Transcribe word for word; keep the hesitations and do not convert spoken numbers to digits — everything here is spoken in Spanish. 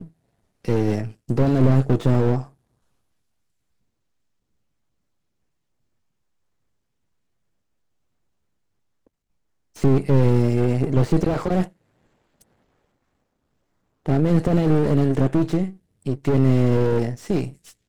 Eh, ¿dónde lo has escuchado vos? Sí, eh, los siete cajones también está en el, en el trapiche y tiene, sí,